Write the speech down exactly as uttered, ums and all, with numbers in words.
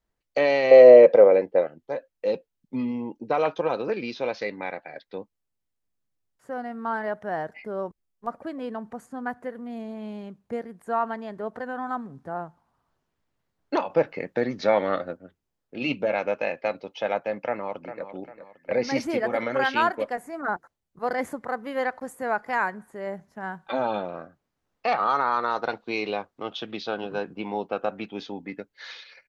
eh, prevalentemente. E, mh, dall'altro lato dell'isola sei in mare aperto. Sono in mare aperto. Ma quindi non posso mettermi per rizoma, niente, devo prendere una muta. No, perché per Izoma eh, libera da te, tanto c'è la tempra nordica, tu Ma sì, resisti la pure a meno tempura cinque. nordica, sì, ma vorrei sopravvivere a queste vacanze. Cioè, Ah, eh, no, no, no, tranquilla, non c'è bisogno de- di muta, t'abitui subito.